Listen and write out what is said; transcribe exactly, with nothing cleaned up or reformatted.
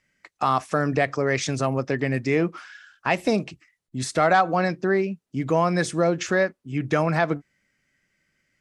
uh, firm declarations on what they're going to do. I think you start out one and three, you go on this road trip, you don't have a